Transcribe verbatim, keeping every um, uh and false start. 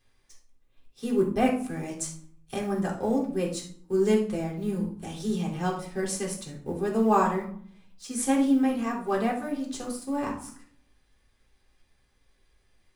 He would beg for it, and when the old witch who lived there knew that he had helped her sister over the water, she said he might have whatever he chose to ask.